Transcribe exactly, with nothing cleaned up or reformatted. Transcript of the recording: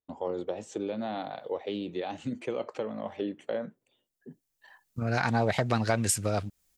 خالص، بحس ان انا وحيد يعني كده اكتر من وحيد، فاهم؟ لا انا بحب انغمس بقى